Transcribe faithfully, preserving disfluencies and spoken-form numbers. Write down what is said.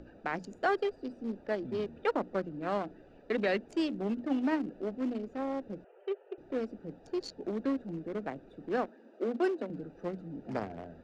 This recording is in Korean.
맛이 써질 수 있으니까 이게 음. 필요가 없거든요. 그리고 멸치 몸통만 오븐에서 백칠십 도에서 백칠십오 도 정도로 맞추고요. 오 분 정도로 구워줍니다. 네.